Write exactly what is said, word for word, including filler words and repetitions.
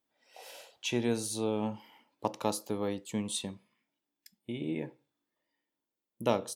через э, подкасты в iTunes. И да,